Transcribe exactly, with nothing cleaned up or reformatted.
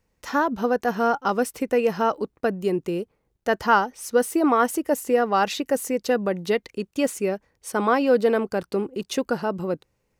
यथा भवतः अवस्थितयः उत्पद्यन्ते तथा स्वस्य मासिकस्य वार्षिकस्य च बड्जट् इत्यस्य समायोजनं कर्तुं इच्छुकः भवतु।